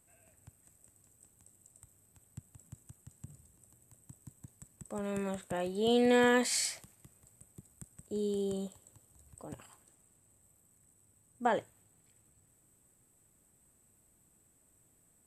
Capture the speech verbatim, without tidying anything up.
Ponemos gallinas y conejo. Vale.